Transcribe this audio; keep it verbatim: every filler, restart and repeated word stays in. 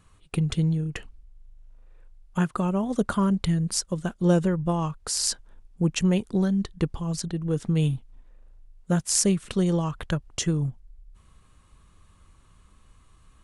he continued. I've got all the contents of that leather box which Maitland deposited with me. That's safely locked up too.